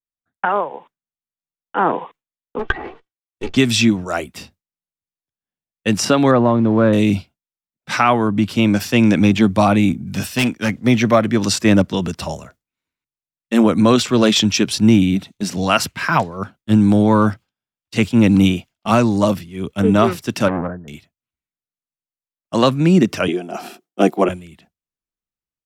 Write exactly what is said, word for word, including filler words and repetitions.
Oh. Oh. Okay. It gives you right. And somewhere along the way, power became a thing that made your body, the thing, like made your body be able to stand up a little bit taller. And what most relationships need is less power and more taking a knee. I love you enough mm-hmm. to tell you what I need. I love me to tell you enough, like what I need.